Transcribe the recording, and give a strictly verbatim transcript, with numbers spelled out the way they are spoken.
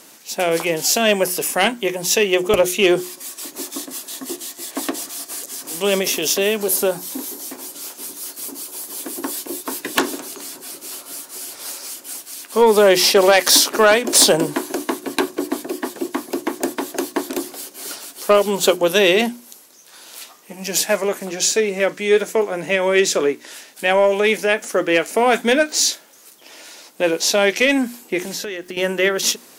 So again, same with the front. You can see you've got a few blemishes there with the all those shellac scrapes and problems that were there. You can just have a look and just see how beautiful and how easily. Now I'll leave that for about five minutes. Let it soak in. You can see at the end there it's